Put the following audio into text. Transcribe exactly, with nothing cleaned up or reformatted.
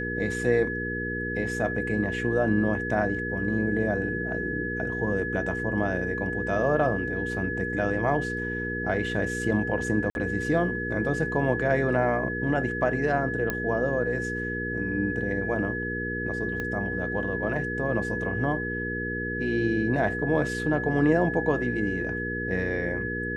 ese, esa pequeña ayuda no está disponible al, al, al juego de plataforma de, de computadora, donde usan teclado y mouse. Ahí ya es cien por ciento precisión. Entonces como que hay una, una disparidad entre los jugadores, entre, bueno, nosotros estamos de acuerdo con esto, nosotros no. Y nada, es como es una comunidad un poco dividida. Eh,